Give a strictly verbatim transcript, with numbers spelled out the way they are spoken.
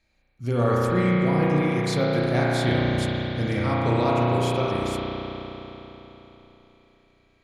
There are three widely accepted axioms in the haplological studies.